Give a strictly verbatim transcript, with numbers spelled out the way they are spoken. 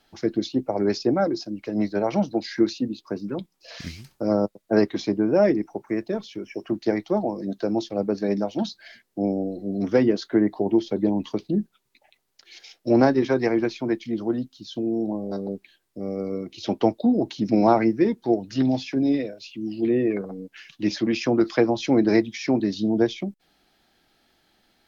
fait aussi par le S M A, le syndicat mixte de l'Argence, dont je suis aussi vice-président, mmh. euh, avec C deux A et les propriétaires sur, sur tout le territoire, et notamment sur la basse vallée de l'Argence. On, on veille à ce que les cours d'eau soient bien entretenus. On a déjà des réalisations d'études hydrauliques qui sont, euh, euh, qui sont en cours ou qui vont arriver pour dimensionner, si vous voulez, euh, les solutions de prévention et de réduction des inondations.